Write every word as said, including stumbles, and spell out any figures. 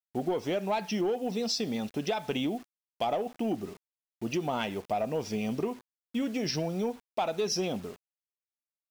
o governo adiou o vencimento de abril para outubro, o de maio para novembro e o de junho para dezembro.